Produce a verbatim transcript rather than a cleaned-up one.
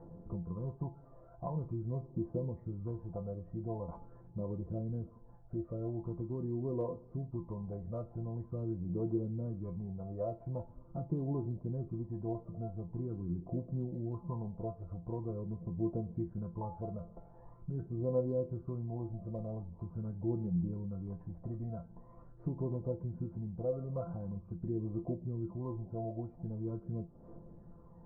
kompromisu, a ona će iznositi samo šezdeset američkih dolara, navodi H N F. FIFA je ovu kategoriju uvela s uputom da ih nacionalni savezi dodijele najvjernijim navijačima, a te ulaznice neće biti dostupne za prijavu ili kupnju u osnovnom procesu prodaje, odnosno putem fiksne platforme. Mjesto za navijače s ovim ulaznicama nalazi se na gornjem dijelu navijačkih tribina. Sukladno takvim fiksnim pravilima, H N F će prijavu za kupnju ovih ulaznica omogućiti navijačima